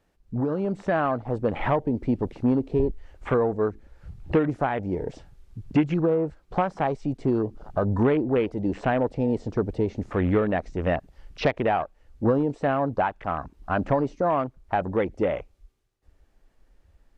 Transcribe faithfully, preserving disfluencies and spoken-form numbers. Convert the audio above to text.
William Sound has been helping people communicate for over thirty-five years. DigiWave plus I C two, a great way to do simultaneous interpretation for your next event. Check it out, william sound dot com. I'm Tony Strong. Have a great day.